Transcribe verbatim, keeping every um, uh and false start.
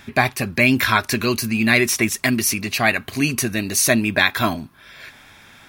back to Bangkok to go to the United States Embassy to try to plead to them to send me back home.